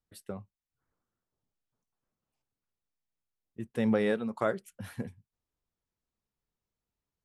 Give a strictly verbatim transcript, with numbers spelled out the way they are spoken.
Então. E tem banheiro no quarto?